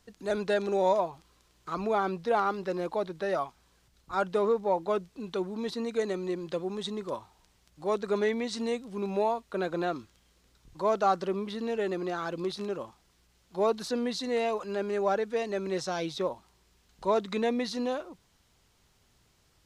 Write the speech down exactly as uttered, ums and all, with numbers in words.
nem dem no amu am dram de ne ko te yo ar do bo god to bu misini ke nem nem to bu misini ko god ga me misini bunu mo kana kanam god adr misini re nem ne ar misini ro god se misini nem ne ware pe nem ne sai so god gina misini